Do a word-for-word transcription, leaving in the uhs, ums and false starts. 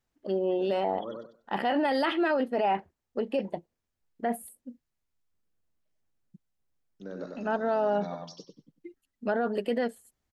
ال- اخرنا اللحمه والفراخ والكبده بس. لا لا، مره انا مره قبل كده